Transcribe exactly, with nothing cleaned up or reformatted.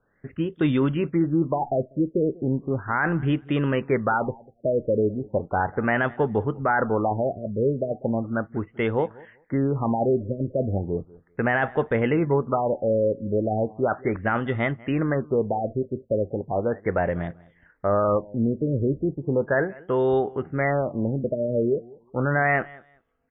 की तो UG PG व एचयू के इम्तिहान भी तीन मई के बाद तय करेगी सरकार। तो मैंने आपको बहुत बार बोला है, आप बहुत बार कमेंट में पूछते हो कि हमारे एग्जाम कब होंगे। तो मैंने आपको पहले भी बहुत बार बोला है कि आपके एग्जाम जो है तीन मई के बाद ही कुछ पता चल पाएगा। इसके बारे में मीटिंग हुई थी पिछले कल, तो उसमें नहीं बताया है ये। उन्होंने